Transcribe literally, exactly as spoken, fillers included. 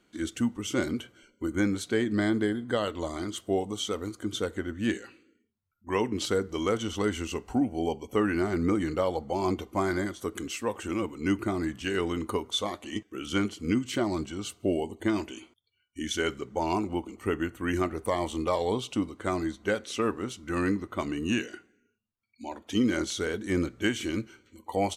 is two percent within the state-mandated guidelines for the seventh consecutive year. Groden said the legislature's approval of the thirty-nine million dollars bond to finance the construction of a new county jail in Coxsackie presents new challenges for the county. He said the bond will contribute three hundred thousand dollars to the county's debt service during the coming year. Martinez said, in addition, the cost